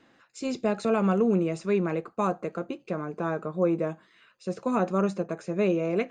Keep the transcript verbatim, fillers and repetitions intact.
Siis peaks olema Luunijas võimalik paate ka pikemalt aega hoida, sest kohad varustatakse vee ja elektriga